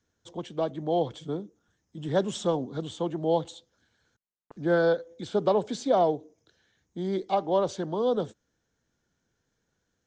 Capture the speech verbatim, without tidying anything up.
quantidade de mortes, né? E de redução, redução de mortes. É, isso é dado oficial. E agora, a semana,